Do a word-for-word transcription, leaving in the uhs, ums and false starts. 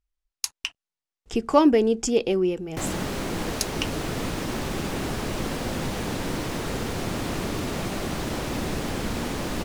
Kikombe nitie e wiye mesa.